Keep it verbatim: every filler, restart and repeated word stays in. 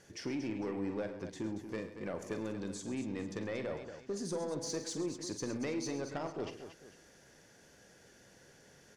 treaty where we let the two, fin you know, Finland and Sweden into NATO. This is all in six weeks. It's an amazing accomplishment.